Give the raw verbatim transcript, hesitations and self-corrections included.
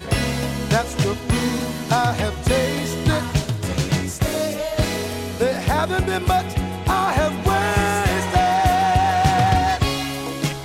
That's the fruit I have tasted. There haven't been much I have wasted.